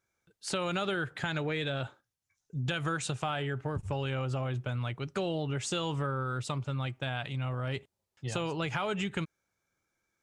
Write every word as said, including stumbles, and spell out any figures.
So another kind of way to diversify your portfolio has always been like with gold or silver or something like that, you know, right? Yes. So like, how would you com-